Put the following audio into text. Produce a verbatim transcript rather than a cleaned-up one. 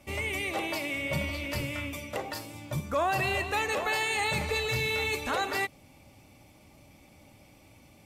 गोरी तड़पे